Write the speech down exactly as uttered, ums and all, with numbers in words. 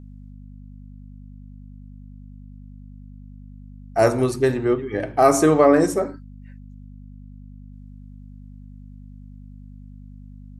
As músicas de Belchior. Alceu Valença?